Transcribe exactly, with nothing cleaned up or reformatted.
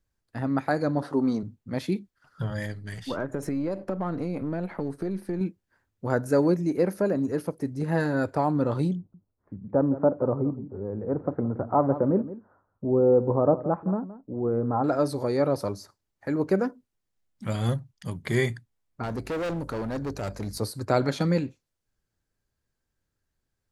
اهم حاجه مفرومين، ماشي. تمام ماشي. واساسيات طبعا ايه، ملح وفلفل. وهتزود لي قرفه، لان القرفه بتديها طعم رهيب، بتعمل فرق رهيب القرفه في المسقعه بشاميل. وبهارات لحمه ومعلقه صغيره صلصه. حلو كده. اه اوكي. بعد كده المكونات بتاعت الصوص بتاع البشاميل.